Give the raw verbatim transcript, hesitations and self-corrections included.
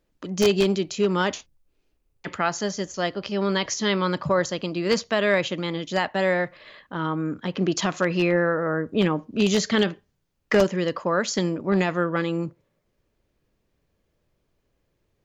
dig into too much process. It's like, okay, well, next time on the course, I can do this better. I should manage that better. Um, I can be tougher here, or, you know, you just kind of go through the course, and we're never running